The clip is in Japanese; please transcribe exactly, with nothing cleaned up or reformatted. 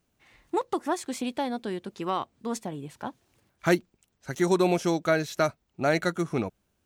もっと詳しく知りたいなというときはどうしたらいいですか？はい、先ほども紹介した内閣府の